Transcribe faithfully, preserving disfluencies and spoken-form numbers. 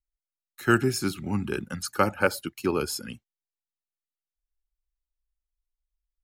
Curtis is wounded and Scott has to kill Essanay.